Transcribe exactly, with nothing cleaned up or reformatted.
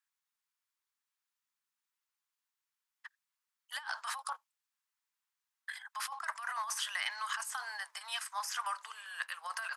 لأ بافكّر بافكّر برّه مصر، لإنه حاسة إن الدنيا في مصر برضه ال الوضع